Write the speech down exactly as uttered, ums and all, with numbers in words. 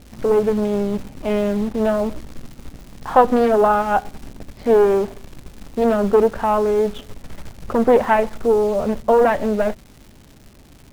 believed in me and, you know, helped me a lot to, you know, go to college, complete high school, and all that investment.